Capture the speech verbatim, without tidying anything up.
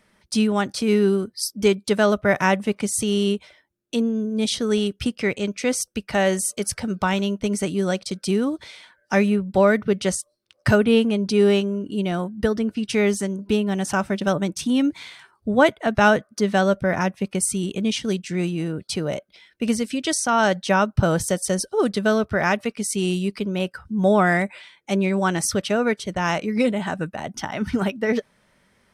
Do you want to, did developer advocacy initially pique your interest because it's combining things that you like to do? Are you bored with just coding and doing, you know, building features and being on a software development team? What about developer advocacy initially drew you to it? Because if you just saw a job post that says, oh, developer advocacy, you can make more, and you want to switch over to that, you're going to have a bad time. Like there's